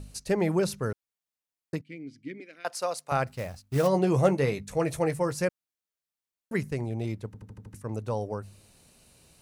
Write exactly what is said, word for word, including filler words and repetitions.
It's Timmy Whisper, the King's Give Me the Hot Sauce podcast. The all-new Hyundai twenty twenty-four Santa. Everything you need to from the dull work.